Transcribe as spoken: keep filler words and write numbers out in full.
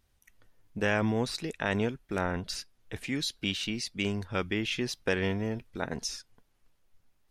They are mostly annual plants, a few species being herbaceous perennial plants.